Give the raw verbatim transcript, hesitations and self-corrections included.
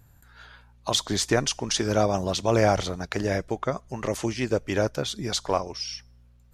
Els cristians consideraven les Balears en aquella època un refugi de pirates i esclaus.